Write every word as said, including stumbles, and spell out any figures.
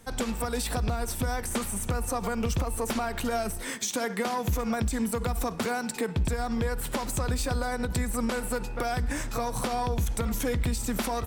Und weil ich grad nice flex, ist es besser, wenn du Spaß das Mic lässt. Steig auf, wenn mein Team sogar verbrennt. Gib der mir jetzt Pops, weil ich alleine diese Mizzet bang. Rauch auf, dann fick ich die Fort.